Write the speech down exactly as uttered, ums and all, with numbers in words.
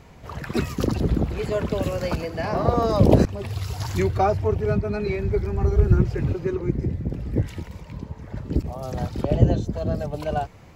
ನೀವು ಕಾಸು ಕೊಡ್ತೀರಾ ಅಂತ ನಾನು ಏನು ಬೇಕಾದ್ರೂ ಮಾಡಿದ್ರೆ ನಾನು ಸೆಂಟ್ರಲ್ ಜೈಲ್ಗೆ ಹೋಗ್ತೀನಿ. ಹೇಳಿದಷ್ಟು ಥರನೇ ಬಂದಲ್ಲ.